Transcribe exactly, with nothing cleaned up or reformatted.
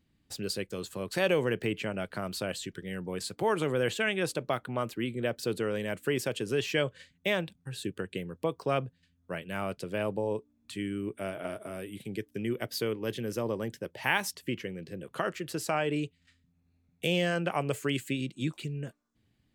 Awesome. Just like those folks, head over to patreon.com slash supergamerboys. Supporters over there starting just a buck a month where you can get episodes early and ad free, such as this show and our Super Gamer Book Club. Right now it's available to uh, uh, uh you can get the new episode Legend of Zelda: Link to the Past featuring the Nintendo Cartridge Society, and on the free feed you can